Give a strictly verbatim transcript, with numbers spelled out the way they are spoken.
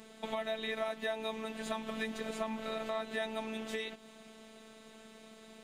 రాజ్యాంగం నుంచి సంప్రదించిన సంప్రదాయ రాజ్యాంగం నుంచి